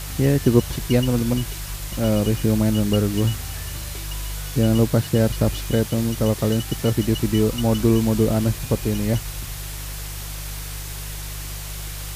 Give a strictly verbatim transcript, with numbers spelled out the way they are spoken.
Ya cukup sekian teman-teman uh, review mainan baru gue. Jangan lupa share, subscribe teman-teman kalau kalian suka video-video modul-modul aneh seperti ini ya.